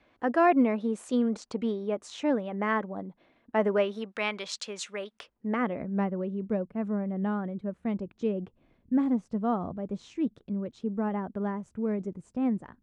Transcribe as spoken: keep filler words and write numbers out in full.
A gardener he seemed to be, yet surely a mad one, by the way he brandished his rake, madder by the way he broke ever and anon into a frantic jig, maddest of all by the shriek in which he brought out the last words of the stanza.